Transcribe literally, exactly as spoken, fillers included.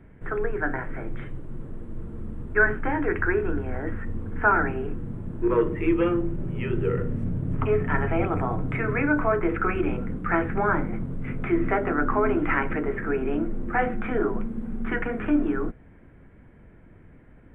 to leave a message. Your standard greeting is, sorry, Motiva user is unavailable. To re-record this greeting, press one. To set the recording time for this greeting, press two. To continue,